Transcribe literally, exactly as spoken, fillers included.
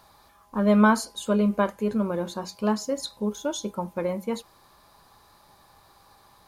Además, suele impartir numerosas clases, cursos y conferencias.